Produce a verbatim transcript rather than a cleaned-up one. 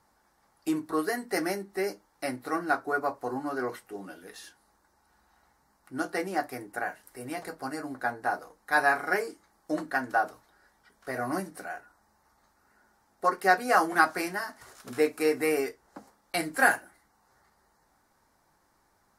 Imprudentemente entró en la cueva por uno de los túneles. No tenía que entrar, tenía que poner un candado. Cada rey un candado, pero no entrar. Porque había una pena de que de entrar